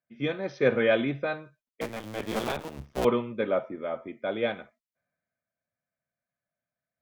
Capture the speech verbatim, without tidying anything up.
Las ediciones se realizan en el Mediolanum Forum de la ciudad italiana.